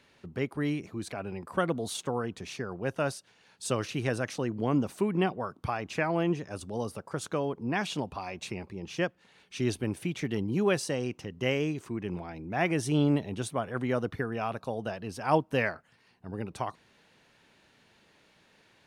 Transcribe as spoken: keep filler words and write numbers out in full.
the bakery, who's got an incredible story to share with us. So she has actually won the Food Network Pie Challenge as well as the Crisco National Pie Championship. She has been featured in U S A Today, Food and Wine Magazine, and just about every other periodical that is out there. And we're going to talk